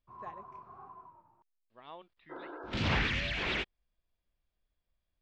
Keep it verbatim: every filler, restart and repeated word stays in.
Pathetic. Round two.